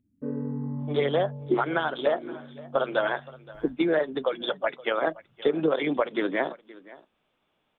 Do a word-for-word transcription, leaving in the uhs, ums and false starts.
இங்கையில மன்னார்ல பிறந்தவன், தீவிர இந்து காலேஜில் படித்தவன், டென்த் வரைக்கும் படிச்சிருக்கேன்.